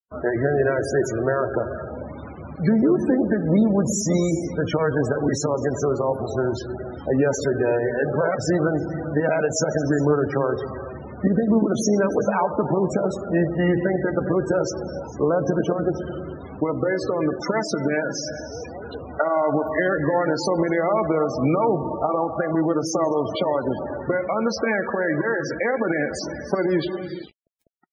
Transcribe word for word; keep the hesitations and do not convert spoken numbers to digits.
here in the United States of America. Do you think that we would see the charges that we saw against those officers uh, yesterday, and perhaps even the added second-degree murder charge? Do you think we would have seen that without the protest? Do you, do you think that the protest led to the charges? Well, based on the precedents, uh, with Eric Garner and so many others, no, I don't think we would have saw those charges. But understand, Craig, there is evidence for these